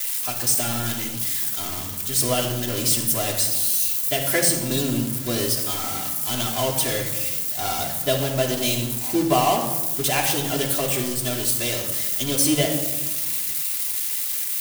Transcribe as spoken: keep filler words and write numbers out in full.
Pakistan, and um, just a lot of the Middle Eastern flags. That crescent moon was uh, on an altar uh, that went by the name Hubal, which actually in other cultures is known as Baal. And you'll see that